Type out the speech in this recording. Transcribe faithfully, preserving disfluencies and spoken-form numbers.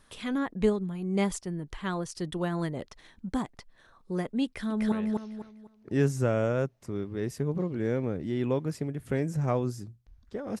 cannot build my nest in the palace to dwell in it, but let me come when... Exato, esse é o problema. E aí logo acima de Friends, House, que é uma